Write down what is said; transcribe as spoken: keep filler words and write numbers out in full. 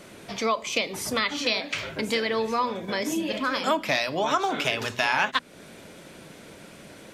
Drop shit and smash shit and do it all wrong most of the time. Okay, well, I'm okay with that.